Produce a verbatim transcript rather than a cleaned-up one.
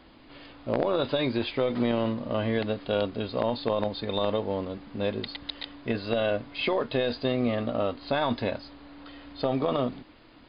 Uh, one of the things that struck me on uh, here that uh, there's also I don't see a lot of on the net is is uh, short testing and uh, sound test. So I'm going to